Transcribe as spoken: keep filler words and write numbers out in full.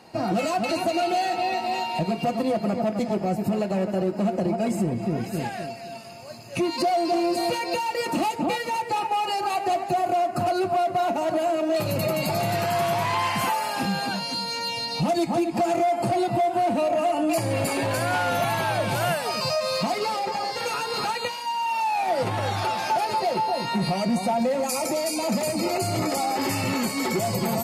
रात के समय में एगो पत्नी अपना पति के पास फोन लगाओ तारे कहा तारे कैसे कि जल्दी से गाड़ी धक के जाता मोरे रात के रखल बाहर में हर की का रखल बाहर में हर साले आगे न होगी